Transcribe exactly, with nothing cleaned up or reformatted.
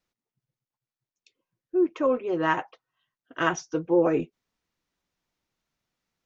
"Who told you that?" asked the boy.